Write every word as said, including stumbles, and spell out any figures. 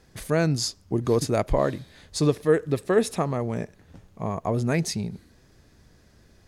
friends would go to that party. So the, fir- the first time I went, uh, I was nineteen.